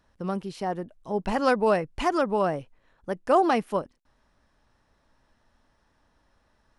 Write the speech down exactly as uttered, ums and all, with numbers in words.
The monkey shouted, "Oh, peddler boy, peddler boy, let go my foot."